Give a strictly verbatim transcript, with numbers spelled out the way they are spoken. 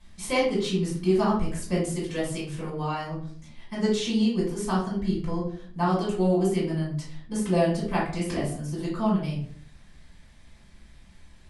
said that she must give up expensive dressing for a while, and that she, with the southern people, now that war was imminent, must learn to practice lessons of economy.